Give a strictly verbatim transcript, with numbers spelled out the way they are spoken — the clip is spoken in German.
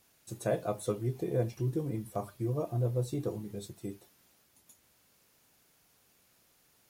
In dieser Zeit absolvierte er ein Studium im Fach Jura an der Waseda-Universität.